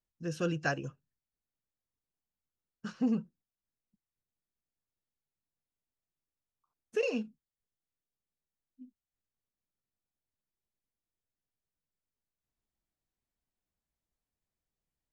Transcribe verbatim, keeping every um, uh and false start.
de solitario. Sí,